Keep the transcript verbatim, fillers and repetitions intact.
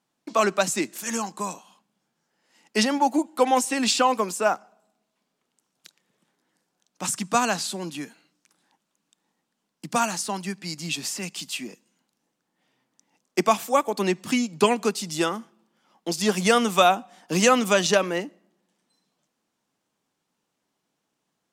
par le passé, fais-le encore. Et j'aime beaucoup commencer le chant comme ça, parce qu'il parle à son Dieu. Il parle à son Dieu, puis il dit, je sais qui tu es. Et parfois, quand on est pris dans le quotidien, on se dit, rien ne va, rien ne va jamais.